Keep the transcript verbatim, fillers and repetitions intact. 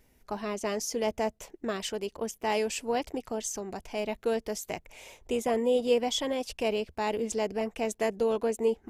Házán született, második osztályos volt, mikor Szombathelyre költöztek. tizennégy évesen egy kerékpár üzletben kezdett dolgozni,